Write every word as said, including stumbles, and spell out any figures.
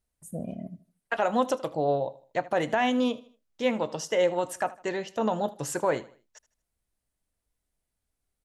ですね。だからもうちょっとこうやっぱり第二言語として英語を使ってる人のもっとすごい